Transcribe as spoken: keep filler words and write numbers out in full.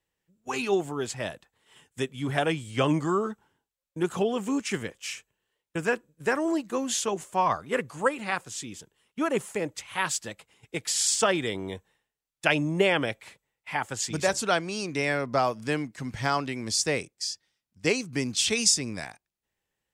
way over his head that you had a younger Nikola Vucevic. That that only goes so far. You had a great half a season. You had a fantastic, exciting, dynamic half a season. But that's what I mean, Dan, about them compounding mistakes. They've been chasing that.